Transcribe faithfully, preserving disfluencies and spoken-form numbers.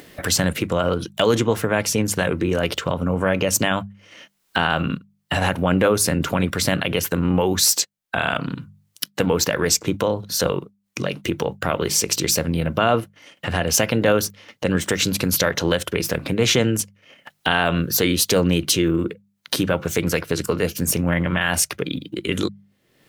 percent of people el- eligible for vaccines, so that would be like twelve and over, I guess now, um, have had one dose, and twenty percent, I guess the most, um, the most at-risk people, so like people probably sixty or seventy and above, have had a second dose. Then restrictions can start to lift based on conditions. Um, so you still need to keep up with things like physical distancing, wearing a mask, but it,